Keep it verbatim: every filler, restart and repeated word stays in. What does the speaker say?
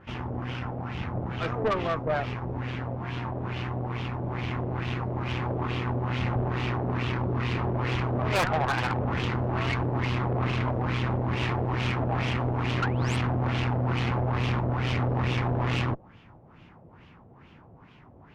I still love that.